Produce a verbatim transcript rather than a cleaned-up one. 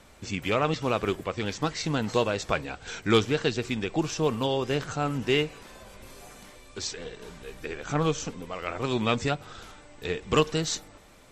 Ahora mismo la preocupación es máxima en toda España. Los viajes de fin de curso no dejan de, de dejarnos, valga la redundancia, eh, brotes